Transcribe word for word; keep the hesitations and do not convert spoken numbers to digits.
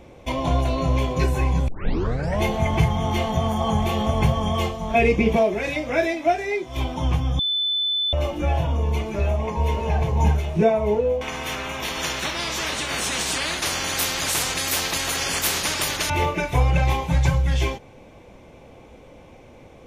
Ready, people? Ready, ready, ready? No.